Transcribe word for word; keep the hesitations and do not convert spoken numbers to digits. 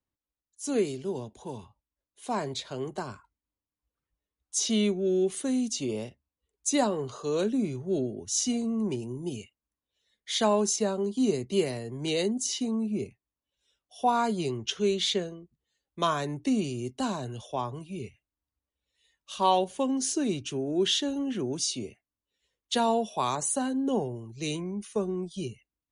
醉落魄，范成大。凄乌飞绝，降河绿雾星明灭。烧香夜殿眠清月，花影吹声，满地淡黄月。好风碎竹声如雪，朝华三弄临风夜。